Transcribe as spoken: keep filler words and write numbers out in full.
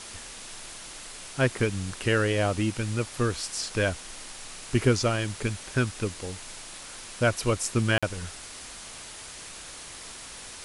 I couldn't carry out even the first step, because I am contemptible. That's what's the matter.